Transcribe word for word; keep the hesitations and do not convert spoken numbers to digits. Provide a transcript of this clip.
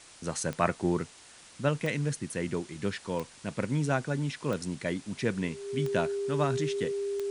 Zase parkour. Velké investice jdou i do škol. Na první základní škole vznikají učebny, výtah, nová hřiště.